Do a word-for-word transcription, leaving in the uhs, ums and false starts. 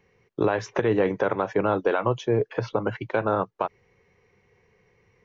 La estrella internacional de la noche es la mexicana Pat.